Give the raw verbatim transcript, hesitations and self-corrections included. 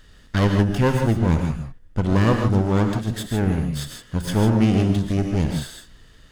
I have been carefully brought up, but love and the want of experience have thrown me into the abyss.